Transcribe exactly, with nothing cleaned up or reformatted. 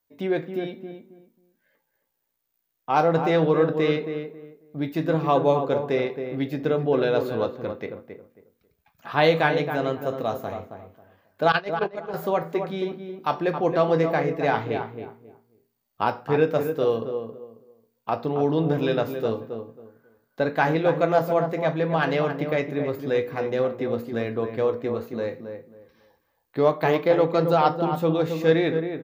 ती व्यक्ती आरडते, ओरडते, विचित्र हावभाव करते, विचित्र बोलायला सुरुवात करते. हा एक अनेक जणांचा त्रास आहे. तर अनेक लोकांना असं वाटतं की आपल्या पोटामध्ये काहीतरी आहे, आत फिरत असतं, आतून ओढून धरलेलं असतं. तर काही लोकांना असं वाटतं की आपल्या मानेवरती काहीतरी बसलंय, खांद्यावरती बसलंय, डोक्यावरती बसलंय, किंवा काही काही लोकांचं आतून सगळं शरीर